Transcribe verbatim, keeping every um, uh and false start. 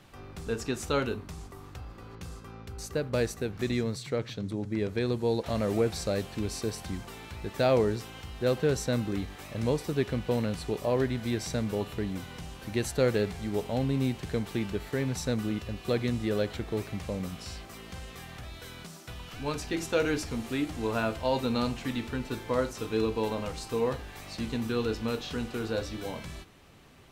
Let's get started. Step-by-step video instructions will be available on our website to assist you. The towers, delta assembly, and most of the components will already be assembled for you. To get started, you will only need to complete the frame assembly and plug in the electrical components. Once Kickstarter is complete, we'll have all the non three D printed parts available on our store, so you can build as much printers as you want.